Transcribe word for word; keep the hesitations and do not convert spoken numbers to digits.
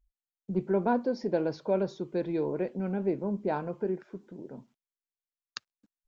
Diplomatosi dalla scuola superiore, non aveva un piano per il futuro.